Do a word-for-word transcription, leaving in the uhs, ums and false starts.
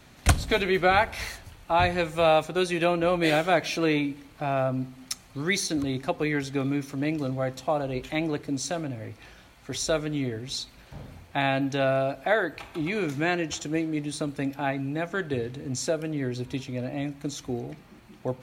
It's good to be back. I have, uh, for those of you who don't know me, I've actually um, recently, a couple of years ago, moved from England, where I taught at an Anglican seminary for seven years. And uh, Eric, you have managed to make me do something I never did in seven years of teaching at an Anglican school or